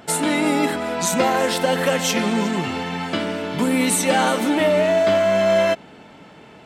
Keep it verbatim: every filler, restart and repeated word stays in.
Знаешь, так хочу быть я вместе.